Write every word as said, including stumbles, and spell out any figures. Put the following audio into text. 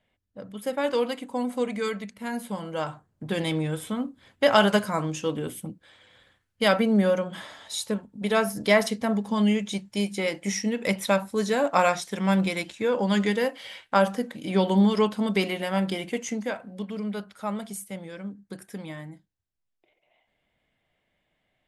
Bu sefer de oradaki konforu gördükten sonra dönemiyorsun ve arada kalmış oluyorsun. Ya bilmiyorum. İşte biraz gerçekten bu konuyu ciddice düşünüp etraflıca araştırmam gerekiyor. Ona göre artık yolumu, rotamı belirlemem gerekiyor. Çünkü bu durumda kalmak istemiyorum. Bıktım yani.